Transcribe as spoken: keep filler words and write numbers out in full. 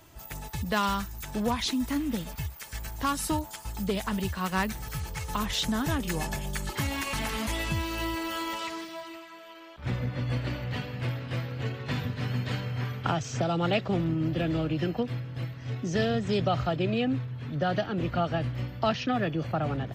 دا واشنگتن دی. تاسو د امریکا غږ آشنا رادیو. السلام علیکم درنو اوریدونکو. زه زیبا خادمیم. دا د امریکا غږ آشنا رادیو خبرونه ده.